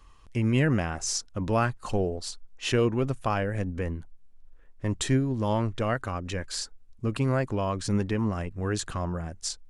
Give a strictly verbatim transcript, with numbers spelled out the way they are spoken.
A mere mass of black coals showed where the fire had been, and two long dark objects, looking like logs in the dim light, were his comrades.